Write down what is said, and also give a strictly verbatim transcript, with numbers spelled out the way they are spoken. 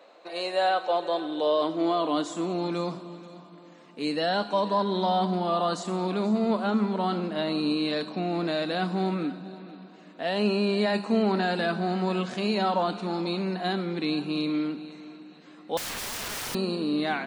إذا قضى الله ورسوله إذا قضى الله ورسوله أمرا أن يكون لهم أن يكون لهم الخيرة من أمرهم